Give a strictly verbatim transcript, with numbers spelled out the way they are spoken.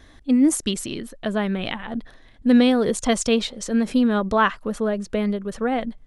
In this species, as I may add, the male is testaceous and the female black with legs banded with red.